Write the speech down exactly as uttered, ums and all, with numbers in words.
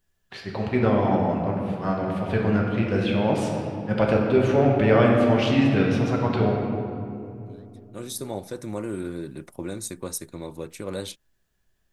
C'est compris dans, dans le, enfin, dans le forfait qu'on a pris de l'assurance. Mais à partir de deux fois, on payera une franchise de cent cinquante euros. Non, justement, en fait, moi, le, le problème, c'est quoi? C'est que ma voiture, là,